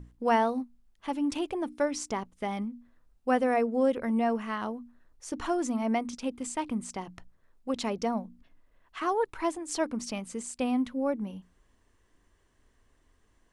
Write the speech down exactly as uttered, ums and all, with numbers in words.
Well, having taken the first step then, whether I would or know how, supposing I meant to take the second step, which I don't, how would present circumstances stand toward me?